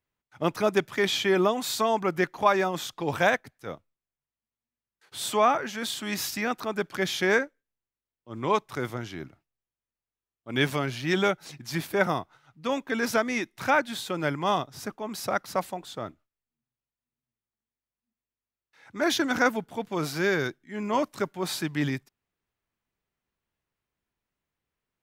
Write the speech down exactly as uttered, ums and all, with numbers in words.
en train de prêcher l'ensemble des croyances correctes, soit je suis ici en train de prêcher un autre évangile, un évangile différent. Donc, les amis, traditionnellement, c'est comme ça que ça fonctionne. Mais j'aimerais vous proposer une autre possibilité.